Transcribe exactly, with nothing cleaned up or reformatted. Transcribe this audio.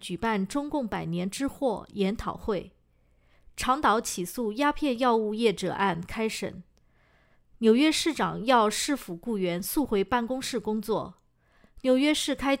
举办中共百年之祸研讨会，长岛起诉鸦片药物业者案开审，纽约市长要市府雇员速回办公室工作，纽约市开